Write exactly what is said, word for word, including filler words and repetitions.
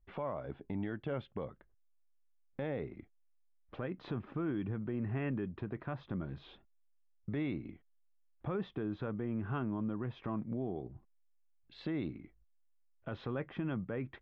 five in your test book. A. Plates of food have been handed to the customers. B. Posters are being hung on the restaurant wall. C. A selection of baked